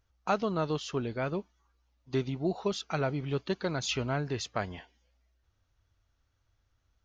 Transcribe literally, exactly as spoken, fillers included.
Ha donado su legado de dibujos a la Biblioteca Nacional de España.